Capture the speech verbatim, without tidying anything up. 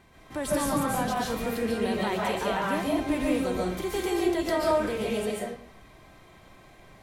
Persona së bashku për flutyrime vajtje agje në periudhën tridhjetë e një tetor deri në